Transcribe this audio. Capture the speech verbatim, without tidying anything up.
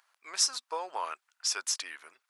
Missus Beaumont, said Stephen,